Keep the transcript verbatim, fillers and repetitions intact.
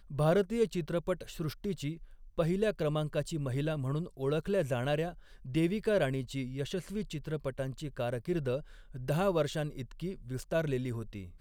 भारतीय चित्रपट सृष्टीची पहिल्या क्रमांकाची महिला म्हणून ओळखल्या जाणाऱ्या देविका राणीची यशस्वी चित्रपटांची कारकीर्द दहा वर्षांइतकी विस्तारलेली होती.